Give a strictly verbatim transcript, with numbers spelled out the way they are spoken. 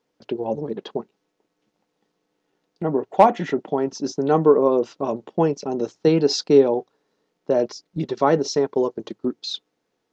have to go all the way to twenty. The number of quadrature points is the number of um, points on the theta scale that you divide the sample up into groups.